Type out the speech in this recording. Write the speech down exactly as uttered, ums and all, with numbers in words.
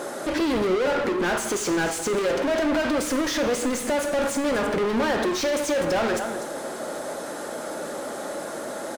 юниорок пятнадцати-семнадцати лет. В этом году свыше восьмисот спортсменов принимают участие в данных